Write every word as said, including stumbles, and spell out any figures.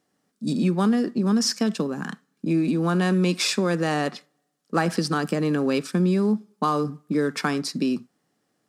you want to you want to schedule that. You you want to make sure that life is not getting away from you while you're trying to be